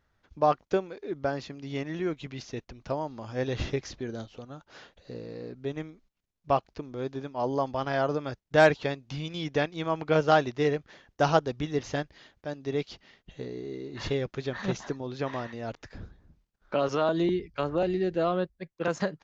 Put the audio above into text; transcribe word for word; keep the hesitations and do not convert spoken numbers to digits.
Baktım e, ben şimdi yeniliyor gibi hissettim, tamam mı? Hele Shakespeare'den sonra. Ee, benim baktım böyle, dedim Allah'ım bana yardım et derken diniden İmam Gazali derim. Daha da bilirsen ben direkt ee, şey yapacağım, teslim olacağım hani artık. Gazali, Gazali ile devam etmek biraz